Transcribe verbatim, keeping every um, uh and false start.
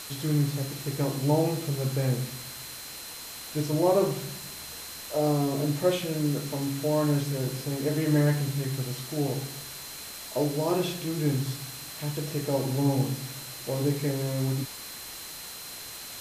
students have to take out loans from the bank. There's a lot of uh, impression from foreigners that saying every American pays for the school. A lot of students have to take out loans, or they can